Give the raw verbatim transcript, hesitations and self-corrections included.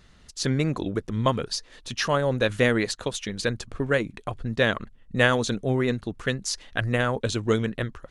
to mingle with the mummers, to try on their various costumes and to parade up and down, now as an Oriental prince and now as a Roman emperor.